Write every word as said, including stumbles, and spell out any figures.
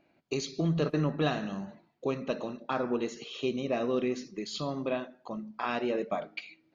Es un terreno plano, cuenta con árboles generadores de sombra con área de parque.